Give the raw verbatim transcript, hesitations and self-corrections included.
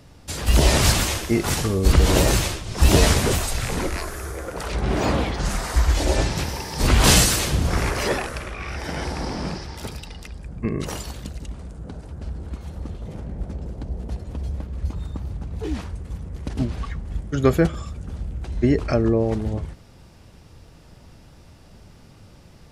Et euh, hmm. Je dois faire payer à l'ordre.